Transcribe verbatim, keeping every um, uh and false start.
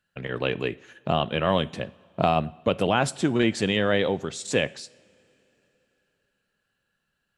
here lately um, in Arlington. Um, but the last two weeks, an E R A over six.